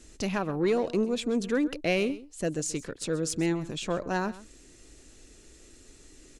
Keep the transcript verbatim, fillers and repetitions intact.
To have a real Englishman's drink, eh? Said the Secret Service man with a short laugh.